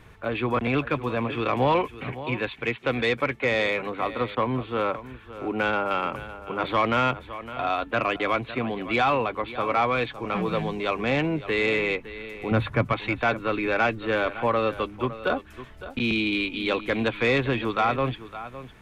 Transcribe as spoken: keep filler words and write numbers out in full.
juvenil que podem ajudar molt, i després també perquè nosaltres som una, una zona de rellevància mundial. La Costa Brava és coneguda mundialment, té unes capacitats de lideratge fora de tot dubte, i, i el que hem de fer és ajudar, doncs,